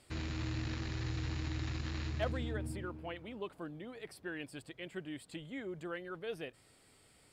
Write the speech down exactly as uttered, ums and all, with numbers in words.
Every year at Cedar Point, we look for new experiences to introduce to you during your visit.